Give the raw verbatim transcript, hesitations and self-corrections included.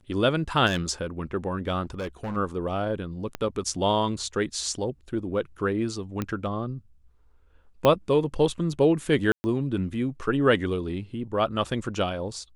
Eleven times had Winterbourne gone to that corner of the ride and looked up its long, straight slope through the wet grays of winter dawn. But though the postman's bowed figure loomed in view pretty regularly, he brought nothing for Giles.